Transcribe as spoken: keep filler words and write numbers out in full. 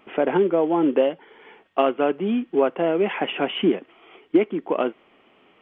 فرهنگ وان ده آزادی و تاوی حشاشیه. یکی که از